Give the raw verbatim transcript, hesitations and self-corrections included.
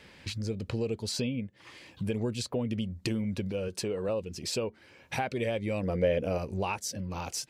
of the political scene, then we're just going to be doomed to uh, to irrelevancy. So happy to have you on, my man. Uh, lots and lots